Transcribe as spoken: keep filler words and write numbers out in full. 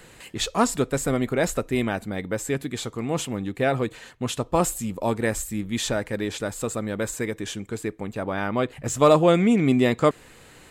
És azt jutott eszembe, amikor ezt a témát megbeszéltük, és akkor most mondjuk el, hogy most a passzív-agresszív viselkedés lesz az, ami a beszélgetésünk középpontjába áll majd. Ez valahol mind-mind ilyen kap...